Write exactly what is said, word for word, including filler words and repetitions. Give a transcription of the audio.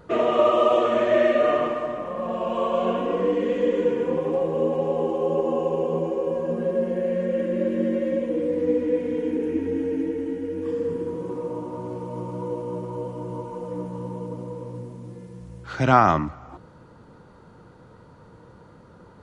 Chrám.